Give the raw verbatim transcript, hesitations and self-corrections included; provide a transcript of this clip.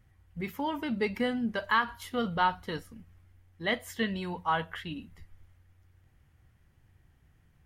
Before we begin the actual baptism, let's renew our creed.